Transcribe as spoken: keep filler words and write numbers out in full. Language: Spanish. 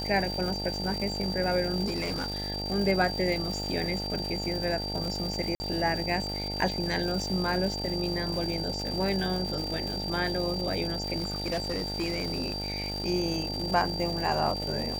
claro, con los personajes siempre va a haber un dilema, un debate de emociones, porque si es verdad, cuando son series largas, al final los malos terminan volviéndose buenos, los buenos malos, o hay unos que ni siquiera se deciden y, y van de un lado a otro de,